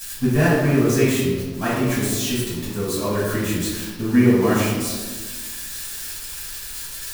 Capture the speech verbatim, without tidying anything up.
With that realization, my interest shifted to those other creatures, the real Martians.